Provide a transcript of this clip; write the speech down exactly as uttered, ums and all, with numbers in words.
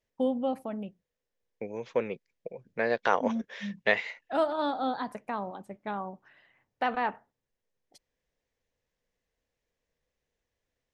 ฮูเบอร์โฟนิกโอ้โฟนิกโอ้น่าจะเก่า อืม นะเออเออเอออาจจะเก่าอาจจะเก่าแต่แบบ